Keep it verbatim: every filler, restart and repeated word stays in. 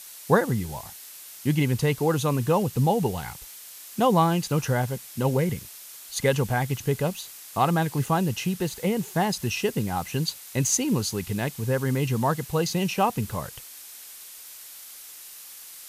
wherever you are. You can even take orders on the go with the mobile app. No lines, no traffic, no waiting. Schedule package pickups, automatically find the cheapest and fastest shipping options, and seamlessly connect with every major marketplace and shopping cart.